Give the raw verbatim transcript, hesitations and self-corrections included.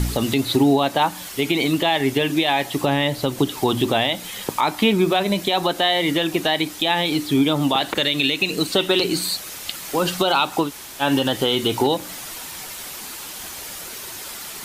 Something शुरू हुआ था, लेकिन इनका रिजल्ट भी आ चुका है, सब कुछ हो चुका है। आखिर विभाग ने क्या बताया, रिजल्ट की तारीख क्या है, इस वीडियो में हम बात करेंगे। लेकिन उससे पहले इस पोस्ट पर आपको ध्यान देना चाहिए। देखो